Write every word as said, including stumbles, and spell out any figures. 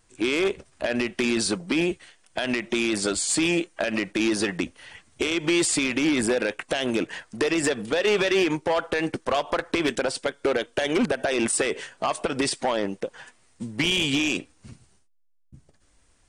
A and it is B and it is C and it is D. A B C D is a rectangle. There is a very very important property with respect to rectangle that I will say after this point. B E